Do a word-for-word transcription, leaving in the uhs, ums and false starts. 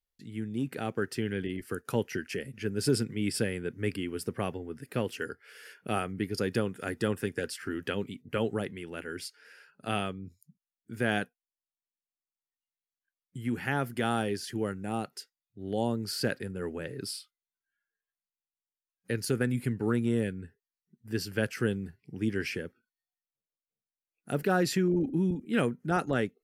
unique opportunity for culture change. And this isn't me saying that Miggy was the problem with the culture, um, because I don't, I don't think that's true. Don't, don't write me letters. Um, that you have guys who are not long set in their ways. And so then you can bring in this veteran leadership of guys who, who, you know, not like